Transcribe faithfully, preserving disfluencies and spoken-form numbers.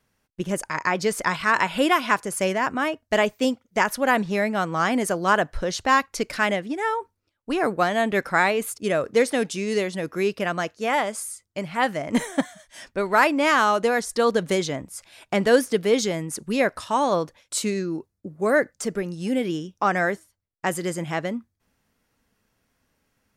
Because I, I just, I, ha- I hate I have to say that, Mike, but I think that's what I'm hearing online is a lot of pushback to kind of, you know, we are one under Christ. You know, there's no Jew, there's no Greek. And I'm like, yes, in heaven. But right now, there are still divisions. And those divisions, we are called to work to bring unity on earth as it is in heaven.